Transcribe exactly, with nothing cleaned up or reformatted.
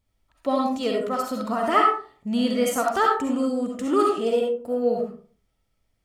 पङ्क्तिहरू प्रस्तुत गर्दा निर्देशक त टुलुटुलु हेरेको।